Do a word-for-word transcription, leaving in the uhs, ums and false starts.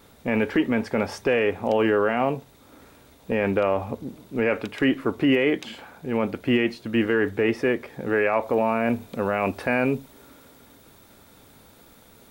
and the treatment's going to stay all year round. And uh, we have to treat for pH. You want the pH to be very basic, very alkaline, around ten.